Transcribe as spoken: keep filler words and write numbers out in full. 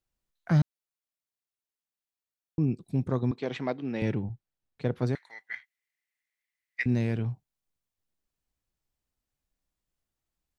Ah, um com um programa que era chamado Nero, que era pra fazer cópia. É Nero.